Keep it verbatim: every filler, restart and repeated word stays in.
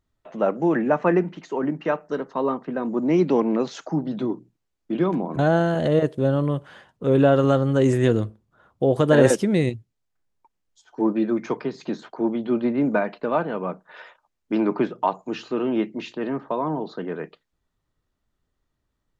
Bu Lafalympics olimpiyatları falan filan, bu neydi onun adı? Scooby-Doo. Biliyor musun onu? Ha evet, ben onu öğle aralarında izliyordum. O kadar Evet. eski mi? Scooby-Doo çok eski. Scooby-Doo dediğim belki de var ya bak, bin dokuz yüz altmışların yetmişlerin falan olsa gerek.